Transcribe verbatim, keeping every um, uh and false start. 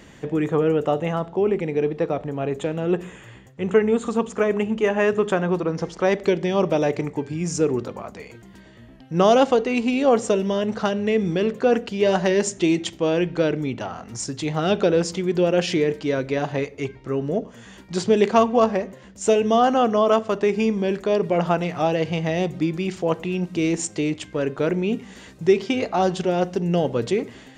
पूरी खबर बताते हैं आपको, लेकिन अगर अभी तक आपने हमारे चैनल इन्फो न्यूज़ को सब्सक्राइब नहीं किया है तो चैनल को तुरंत सब्सक्राइब कर दें और बेल आइकन को भी ज़रूर दबा दें। नोरा फतेही और सलमान खान ने मिलकर किया है स्टेज पर गर्मी डांस। जी हाँ, कलर्स टीवी द्वारा शेयर किया गया है एक प्रोमो जिसमें लिखा हुआ है, सलमान और नोरा फतेही मिलकर बढ़ाने आ रहे हैं बीबी फोर्टीन के स्टेज पर गर्मी। देखिए आज रात नौ बजे।